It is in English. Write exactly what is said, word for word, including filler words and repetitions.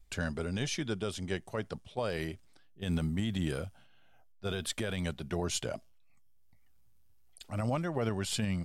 term, but an issue that doesn't get quite the play in the media that it's getting at the doorstep. And I wonder whether we're seeing